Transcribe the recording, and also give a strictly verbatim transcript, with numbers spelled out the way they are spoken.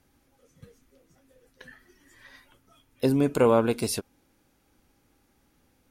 Es muy probable que se vaya a repetir.